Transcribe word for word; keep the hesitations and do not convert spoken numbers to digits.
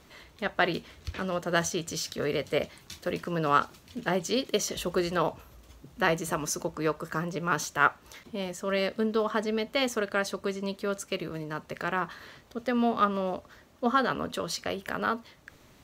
やっぱりあの正しい知識を入れて取り組むのは大事で、食事の大事さもすごくよく感じました。えー、それ運動を始めて、それから食事に気をつけるようになってから、とてもあのお肌の調子がいいかな。